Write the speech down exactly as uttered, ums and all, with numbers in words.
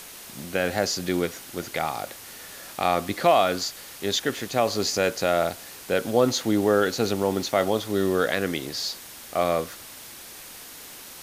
that has to do with, with God. Uh, because, you know, Scripture tells us that uh, that once we were, it says in Romans five, once we were enemies of